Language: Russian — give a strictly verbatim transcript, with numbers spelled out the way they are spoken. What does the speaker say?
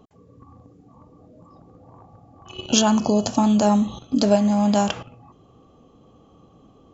жан клод ван дамм двойной удар